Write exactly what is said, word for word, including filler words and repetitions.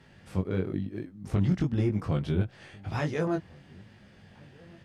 von, äh, von YouTube leben konnte, da war ich irgendwann